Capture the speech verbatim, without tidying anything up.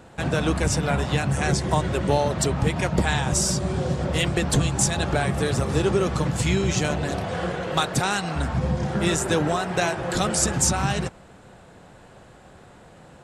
And uh, Lucas Zelarayán has on the ball to pick a pass in between center back. There's a little bit of confusion, and Matan is the one that comes inside.